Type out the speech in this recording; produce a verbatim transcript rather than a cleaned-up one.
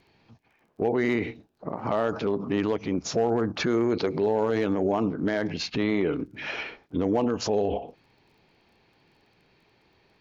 what we are to be looking forward to, the glory and the wonder, majesty and, and the wonderful